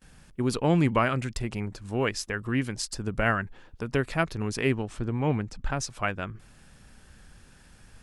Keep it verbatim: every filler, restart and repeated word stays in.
It was only by undertaking to voice their grievance to the Baron that their captain was able for the moment to pacify them.